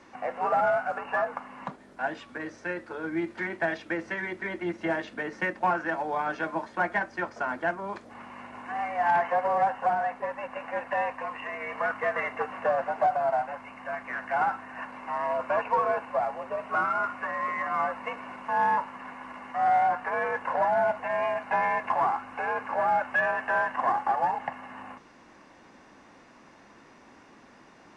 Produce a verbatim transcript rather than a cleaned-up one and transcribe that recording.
Êtes-vous là, à Béchel? H B C huit huit, H B C huit huit, ici H B C trois zéro un, je vous reçois quatre sur cinq, à vous. Oui, euh, je vous reçois avec des difficultés, comme j'ai mentionné tout, euh, tout à l'heure avec cinq K. Euh, ben, je vous reçois, vous êtes là, c'est euh, six deux trois deux deux trois, deux trois deux deux trois, à vous?